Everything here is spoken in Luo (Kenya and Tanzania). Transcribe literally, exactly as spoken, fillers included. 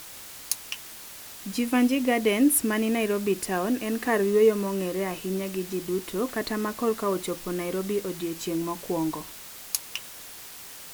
Jivanjee Gardens mani Nairobi town en kar yueyo mong'ere ahinya gi ji duto kata ma korka ochopo Nairobi odiechieng' mokwongo.